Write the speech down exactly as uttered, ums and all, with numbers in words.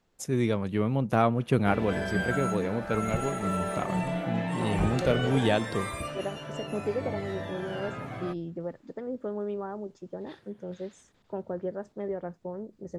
Sí, digamos, yo me montaba mucho en árboles. Siempre que podía montar un árbol, me montaba. Me llegué a montar muy alto. Yo era, o sea, como te digo, yo era muy, muy miedosa y yo, era- yo también fui muy mimada, muy chillona, entonces con cualquier ras- medio raspón me